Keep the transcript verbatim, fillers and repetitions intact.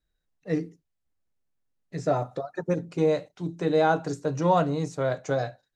E esatto, anche perché tutte le altre stagioni, cioè cioè